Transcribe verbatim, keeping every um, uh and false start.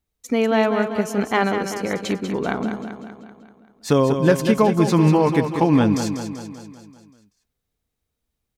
Snehla, I work as an analyst here at G P Bolagen. So let's kick off with some market comments.